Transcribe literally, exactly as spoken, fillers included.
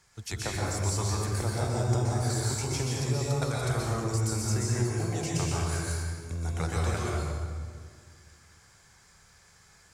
Ciekawe sposoby wykradania danych z użyciem diod elektroluminescencyjnych umieszczonych na klawiaturze.